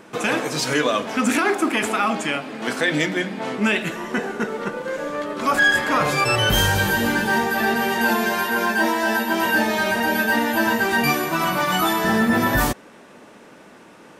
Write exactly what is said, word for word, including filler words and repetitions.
Wat, hè? Het is heel oud. Het ruikt ook echt oud, ja. Er ligt geen hint in? Nee. Prachtige kast.